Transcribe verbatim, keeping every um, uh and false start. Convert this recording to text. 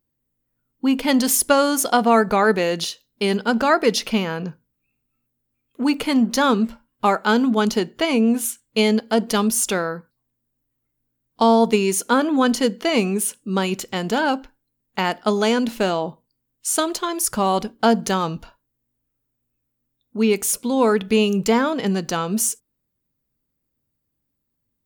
We can dispose of our garbage in a garbage can. We can dump our unwanted things in a dumpster. All these unwanted things might end up at a landfill, sometimes called a dump. We explored being down in the dumps